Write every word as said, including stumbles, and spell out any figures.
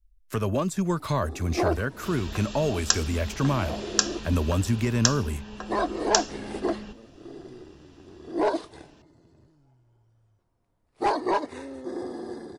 For the ones who work hard to ensure their crew can always go the extra mile, and the ones who get in early